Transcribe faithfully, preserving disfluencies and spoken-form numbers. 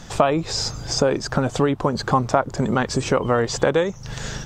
face, so it's kind of three points of contact and it makes the shot very steady.